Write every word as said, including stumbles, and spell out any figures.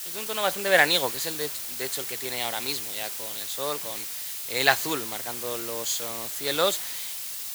Es de un tono bastante veraniego, que es el de, de hecho el que tiene ahora mismo, ya con el sol, con el azul marcando los uh, cielos.